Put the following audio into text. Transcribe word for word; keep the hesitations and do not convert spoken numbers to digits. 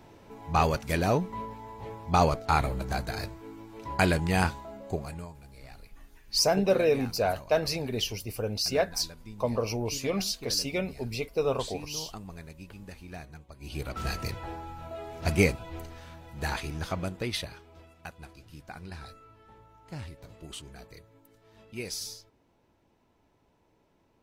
Bawat galaw, bawat araw na dadaan. Alam niya kung ano ang nangyayari. S'han de realitzar tants ingressos diferenciats com resolucions que siguen objecte de recurs. Sino ang mga nagiging dahilan ng paghihirap natin? Again, dahil nakabantay siya at nakikita ang lahat, kahit ang puso natin. Yes,